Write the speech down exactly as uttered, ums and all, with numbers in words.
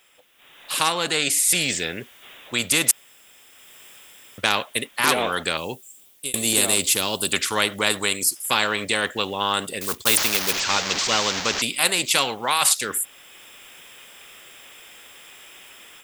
holiday season. We did about an hour yeah. ago in the yeah. N H L, the Detroit Red Wings firing Derek Lalonde and replacing him with Todd McClellan. But the N H L roster